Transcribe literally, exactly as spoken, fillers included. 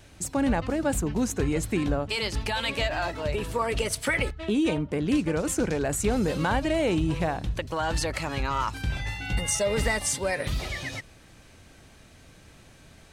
Ponen a prueba su gusto y estilo. It is gonna get ugly before it gets pretty. Y en peligro su relación de madre e hija. The gloves are coming off. And so is that sweater.